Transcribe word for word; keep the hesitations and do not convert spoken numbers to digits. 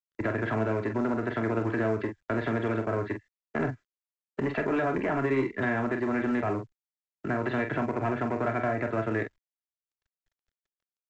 তাদেরকে সময় দেওয়া উচিত, বন্ধু বান্ধবদের সঙ্গে কথা ঘুরতে যাওয়া উচিত, তাদের সঙ্গে যোগাযোগ করা উচিত, তাই না? জিনিসটা করলে হবে কি আমাদেরই আমাদের জীবনের জন্যই ভালো। না ওদের সঙ্গে একটা সম্পর্ক ভালো সম্পর্ক রাখাটা এটা তো আসলে